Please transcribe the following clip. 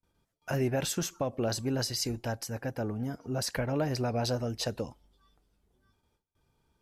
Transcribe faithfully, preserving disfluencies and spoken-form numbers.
A diversos pobles, viles i ciutats de Catalunya, l'escarola és la base del xató.